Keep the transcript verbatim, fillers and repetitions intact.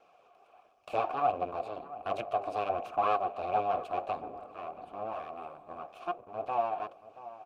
기억하고 있는 거지. 아직도 그 사람을 좋아하고 있다 이런 건 절대 안 해요. 정말 안 해요. 뭔가 첫 무대